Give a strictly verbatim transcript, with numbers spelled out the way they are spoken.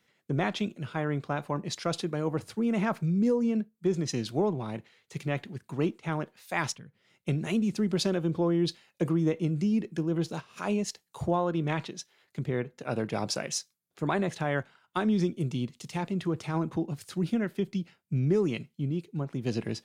The matching and hiring platform is trusted by over three point five million businesses worldwide to connect with great talent faster. And ninety-three percent of employers agree that Indeed delivers the highest quality matches compared to other job sites. For my next hire, I'm using Indeed to tap into a talent pool of three hundred fifty million unique monthly visitors